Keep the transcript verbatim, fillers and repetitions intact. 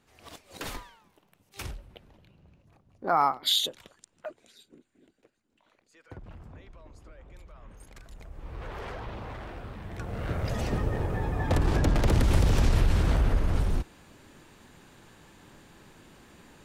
Ah, shit.